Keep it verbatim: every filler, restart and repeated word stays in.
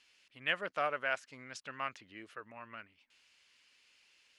He never thought of asking Mister Montague for more money.